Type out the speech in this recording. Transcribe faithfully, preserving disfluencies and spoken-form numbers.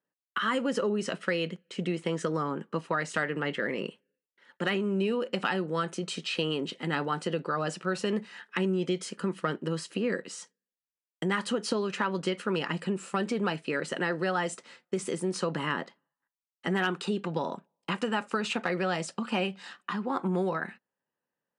I was always afraid to do things alone before I started my journey. But I knew if I wanted to change and I wanted to grow as a person, I needed to confront those fears. And that's what solo travel did for me. I confronted my fears and I realized this isn't so bad and that I'm capable. After that first trip, I realized, okay, I want more.